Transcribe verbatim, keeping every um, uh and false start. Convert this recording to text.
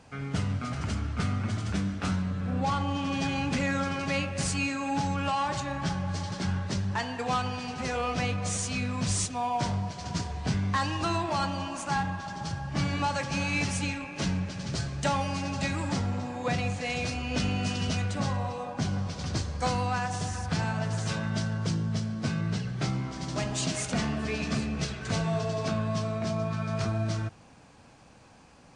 One pill makes you larger, and one pill makes you small, and the ones that mother gives you don't do anything at all. Go ask Alice when she's ten feet tall.